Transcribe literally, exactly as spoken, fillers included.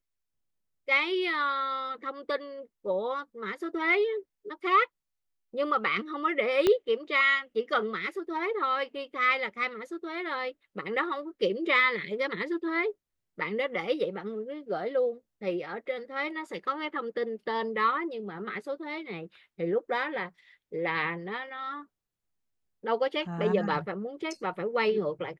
cái uh, thông tin của mã số thuế nó khác, nhưng mà bạn không có để ý kiểm tra, chỉ cần mã số thuế thôi, khi khai là khai mã số thuế thôi, bạn đó không có kiểm tra lại cái mã số thuế, bạn đó để vậy bạn cứ gửi luôn, thì ở trên thuế nó sẽ có cái thông tin tên đó, nhưng mà mã số thuế này thì lúc đó là là nó nó đâu có check. À. Bây giờ bà phải muốn check, bà phải quay ngược lại